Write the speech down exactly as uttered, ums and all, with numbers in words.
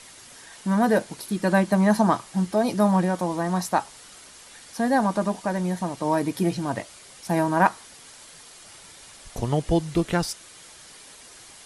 今までお聞きいただいた皆様、本当にどうもありがとうございました。それではまたどこかで皆様とお会いできる日まで。さようなら。このポッドキャスト